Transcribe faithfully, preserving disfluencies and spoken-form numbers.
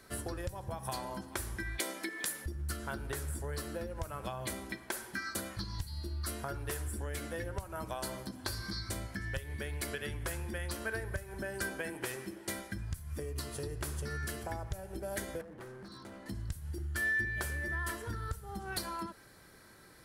Full him up a car, and them friend they run and go, and them friend they run and go. Bang bang bang bang bang bang bang bang bang bang. Hey D J D J D J bang bang bang.